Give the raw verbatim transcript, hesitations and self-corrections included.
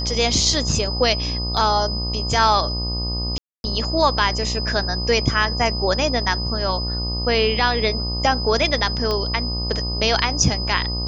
这件事情会呃比较迷惑吧，就是可能对她在国内的男朋友会让人让国内的男朋友安不没有安全感。